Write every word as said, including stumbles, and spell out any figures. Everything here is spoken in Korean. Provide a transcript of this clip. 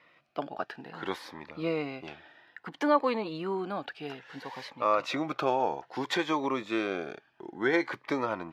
것 같은데요. 그렇습니다. 예. 예. 급등하고 있는 이유는 어떻게 분석하십니까? 아, 지금부터 구체적으로 이제 왜 급등하는지